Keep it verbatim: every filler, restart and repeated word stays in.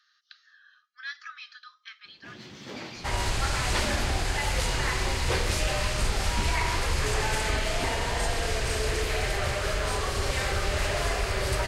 Un altro metodo è per idrolisi.